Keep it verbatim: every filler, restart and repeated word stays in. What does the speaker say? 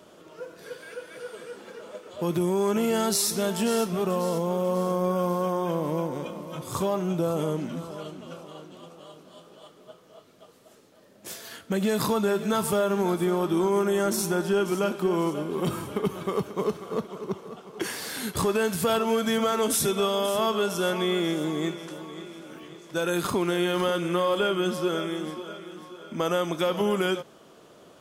ادعوني استجب را خواندم، مگه خودت نفرمودی ادعونی استجب لکم؟ خودت فرمودی منو صدا بزنید، در خونه من ناله بزنید، منم قبولت